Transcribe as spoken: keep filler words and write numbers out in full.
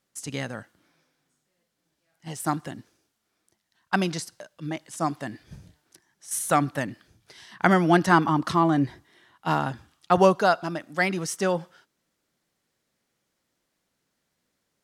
together. It's something. I mean, just something. Something. I remember one time um, Colin, uh, I woke up, I mean, Randy was still